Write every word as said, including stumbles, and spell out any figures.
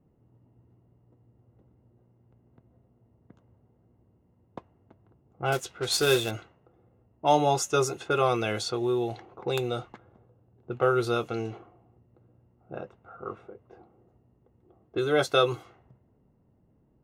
That's precision. Almost doesn't fit on there, so we will clean the, the burrs up, and that's perfect. Do the rest of them.